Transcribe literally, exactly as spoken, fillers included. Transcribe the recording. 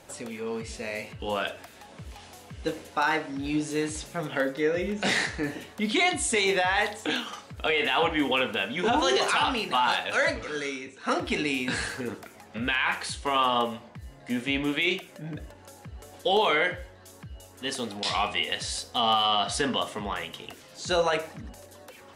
See what you always say. What? The five muses from Hercules? You can't say that. Okay, that would be one of them. You have Ooh, like a top I mean, five. Hercules. Hercules. Max from Goofy movie. Or, this one's more obvious, uh, Simba from Lion King. So like,